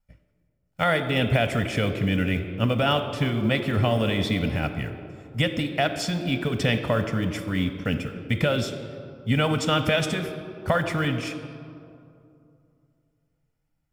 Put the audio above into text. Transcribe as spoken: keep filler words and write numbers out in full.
All right, Dan Patrick Show community, I'm about to make your holidays even happier. Get the Epson EcoTank cartridge-free printer, because you know what's not festive? Cartridge